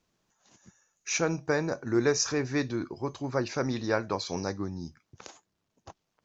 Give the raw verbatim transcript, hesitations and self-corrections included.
Sean Penn le laisse rêver de retrouvailles familiales dans son agonie.